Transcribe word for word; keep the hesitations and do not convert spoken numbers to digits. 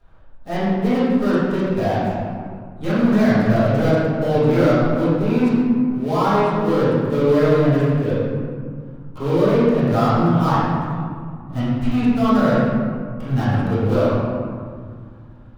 And in particular, young America addressed old Europe with these wise words they rarely understood. Glory to God in the highest, and peace on earth to men of good will.